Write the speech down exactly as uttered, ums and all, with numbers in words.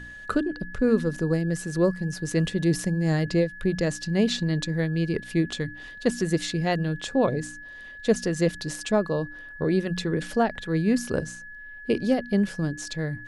couldn't approve of the way Missus Wilkins was introducing the idea of predestination into her immediate future, just as if she had no choice, just as if to struggle or even to reflect were useless. It yet influenced her.